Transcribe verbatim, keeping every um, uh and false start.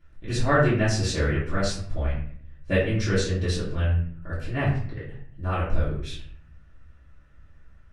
It is hardly necessary to press the point that interest and discipline are connected, not opposed.